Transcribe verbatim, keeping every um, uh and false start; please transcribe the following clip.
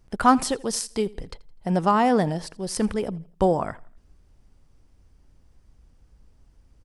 The concert was stupid, and the violinist was simply a bore.